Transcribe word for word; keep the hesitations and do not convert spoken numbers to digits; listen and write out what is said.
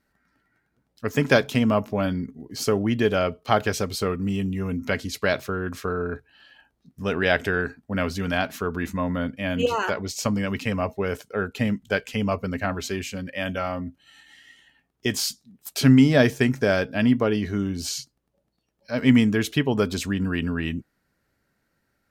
I think that came up when, so we did a podcast episode, me and you and Becky Spratford for Lit Reactor when I was doing that for a brief moment. And yeah. that was something that we came up with or came, that came up in the conversation. And um, it's, to me, I think that anybody who's, I mean, there's people that just read and read and read.